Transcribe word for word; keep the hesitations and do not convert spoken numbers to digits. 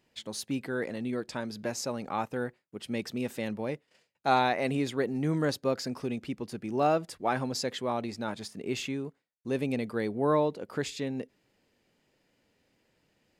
national speaker and a New York Times best-selling author, which makes me a fanboy. Uh, and he's written numerous books, including People to Be Loved, Why Homosexuality is Not Just an Issue, Living in a Gray World, A Christian